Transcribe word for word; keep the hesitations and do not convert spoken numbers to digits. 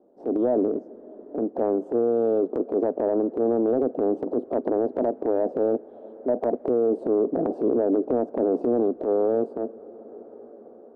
seriales. Entonces, porque o sea, claramente uno mira que tienen ciertos patrones para poder hacer la parte de su, bueno, sí, las víctimas que asesinan y todo eso.